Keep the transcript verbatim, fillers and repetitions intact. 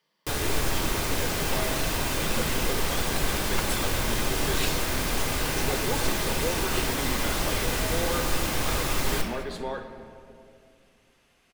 Marcus Smart.